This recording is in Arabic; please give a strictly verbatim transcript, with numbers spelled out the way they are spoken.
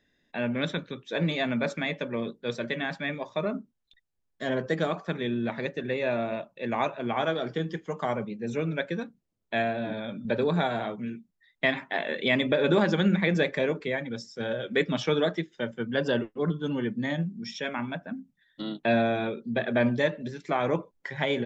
انا لما مثلا كنت تسالني انا بسمع ايه، طب لو لو سالتني انا اسمع ايه مؤخرا، انا بتجه اكتر للحاجات اللي هي العر... العربي الترنتيف روك عربي، ده جونرا كده. آه بدوها يعني آه يعني بدوها زمان من حاجات زي الكايروكي يعني، بس آه بقيت مشهور دلوقتي في في بلاد زي الاردن ولبنان والشام عامه. مم. آه ب- باندات بتطلع روك هايله.